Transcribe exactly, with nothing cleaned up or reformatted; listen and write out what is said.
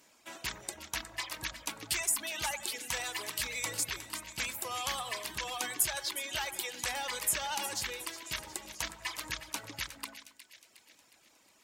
Kiss me like you never kissed me before, boy. Touch me like you never touched me.